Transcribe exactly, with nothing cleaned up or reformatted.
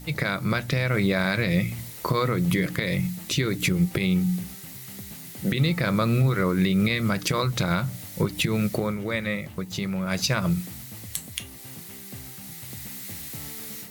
Ika matero yare koro juke tio chumping. Binika manguro linge macholta ochung kon wene ochimo acham.